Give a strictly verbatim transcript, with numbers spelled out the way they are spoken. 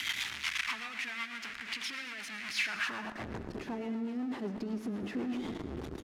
Although drawn with a particular resonance structure, the trianion has D symmetry.